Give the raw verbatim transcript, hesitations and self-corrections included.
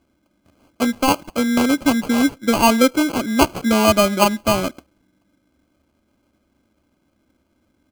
In fact, in many countries, they are looking at much lower than one-third.